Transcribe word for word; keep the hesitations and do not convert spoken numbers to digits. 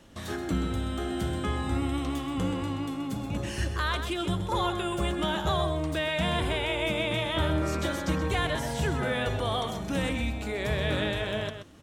I killed a porker with my own bare hands just to get a strip of bacon.